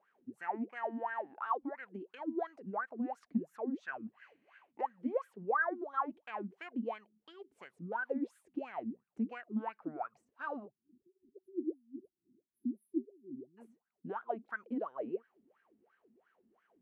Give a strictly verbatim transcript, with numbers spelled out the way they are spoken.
are part of the Inland Northwest Consortium, and this worm-like amphibian eats its mother's skin to get microbes. Oh, not like from Italy.